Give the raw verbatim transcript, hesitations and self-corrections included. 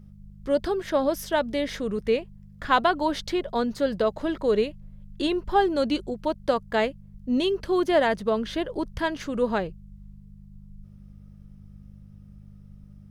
প্রথম সহস্রাব্দের শুরুতে, খাবা গোষ্ঠীর অঞ্চল দখল করে ইম্ফল নদী উপত্যকায় নিংথৌজা রাজবংশের উত্থান শুরু হয়।